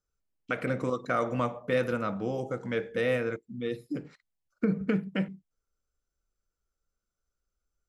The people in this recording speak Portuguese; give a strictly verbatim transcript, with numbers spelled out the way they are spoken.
Tá querendo colocar alguma pedra na boca, comer pedra, comer.